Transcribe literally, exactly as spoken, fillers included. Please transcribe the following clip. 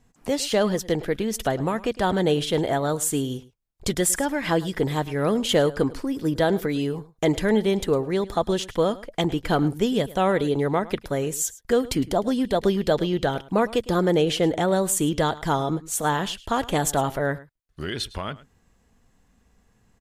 This show has been produced by Market Domination, L L C. To discover how you can have your own show completely done for you and turn it into a real published book and become the authority in your marketplace, go to w w w dot market domination l l c dot com slash podcast offer. This pod